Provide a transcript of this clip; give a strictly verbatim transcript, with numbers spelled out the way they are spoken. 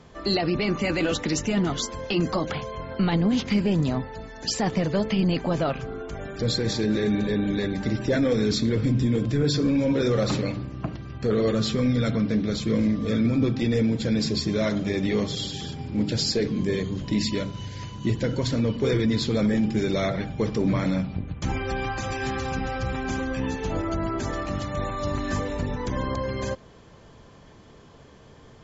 La vivencia de los cristianos en COPE. Manuel Cedeño, sacerdote en Ecuador. Entonces el, el, el, el cristiano del siglo veintiuno debe ser un hombre de oración, pero oración y la contemplación. El mundo tiene mucha necesidad de Dios, mucha sed de justicia, y esta cosa no puede venir solamente de la respuesta humana.